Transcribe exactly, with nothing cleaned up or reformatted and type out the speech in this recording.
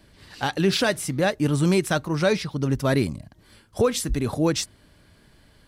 А лишать себя и, разумеется, окружающих удовлетворения. Хочется — перехочется.